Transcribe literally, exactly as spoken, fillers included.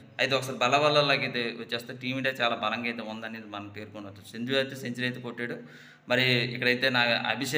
అయితే ఒకసారి బలవల్లలాగా అయితే వచ్చేస్తే టీమిండియా చాలా బలంగా అయితే ఉందనేది మనం పేర్కొనవచ్చు. సింధు అయితే సెంచరీ అయితే కొట్టాడు. మరి ఇక్కడైతే నా అభిషేక్